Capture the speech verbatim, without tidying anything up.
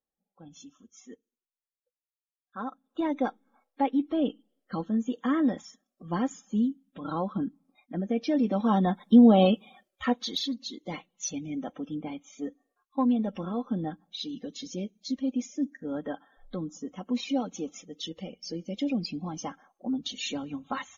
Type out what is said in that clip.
关系副词。好，第二个 bei eBay kaufen Sie alles, was Sie brauchen。 那么在这里的话呢，因为它只是指代前面的不定代词，后面的 brauchen 呢是一个直接支配第四格的动词，它不需要介词的支配，所以在这种情况下我们只需要用 was。